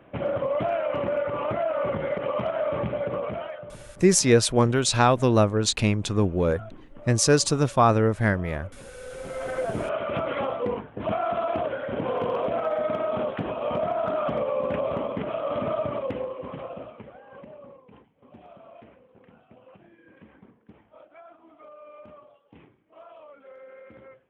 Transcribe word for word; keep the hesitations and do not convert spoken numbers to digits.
Theseus wonders how the lovers came to the wood, and says to the father of Hermia,